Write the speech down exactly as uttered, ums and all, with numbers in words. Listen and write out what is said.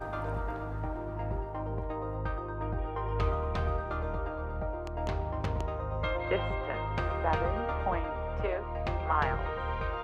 Distance seven point two miles.